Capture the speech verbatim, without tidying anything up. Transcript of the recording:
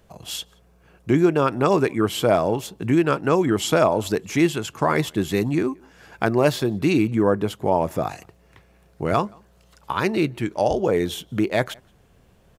Do you not know that yourselves, do you not know yourselves that Jesus Christ is in you, unless indeed you are disqualified? Well, I need to always be ex